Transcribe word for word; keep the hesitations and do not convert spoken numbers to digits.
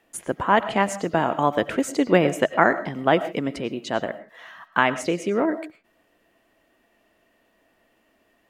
It's the podcast about all the twisted ways that art and life imitate each other. I'm Stacey Rourke.